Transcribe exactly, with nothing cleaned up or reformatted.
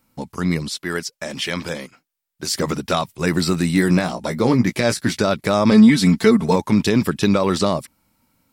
premium spirits, and champagne. Discover the top flavors of the year now by going to Caskers dot com and using code welcome ten for ten dollars off.